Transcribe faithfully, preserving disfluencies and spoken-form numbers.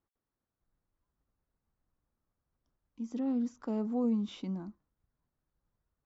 израильская воинщина